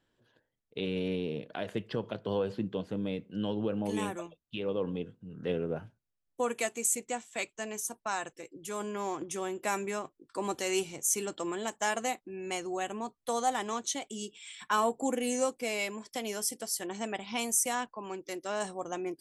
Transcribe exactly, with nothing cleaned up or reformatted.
Eh, a veces choca todo eso, entonces me, no duermo bien cuando Claro, quiero dormir, de verdad. porque a ti sí te afecta en esa parte. Yo no, yo en cambio, como te dije, si lo tomo en la tarde, me duermo toda la noche y ha ocurrido que hemos tenido situaciones de emergencia como intento de desbordamiento